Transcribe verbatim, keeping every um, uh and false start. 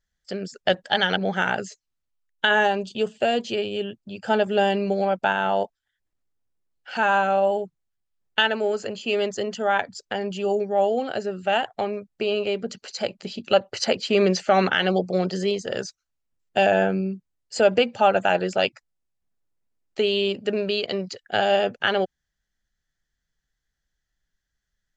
systems a, an animal has. And your third year, you you kind of learn more about how animals and humans interact and your role as a vet on being able to protect the like protect humans from animal-borne diseases. Um, so a big part of that is like the the meat and uh animal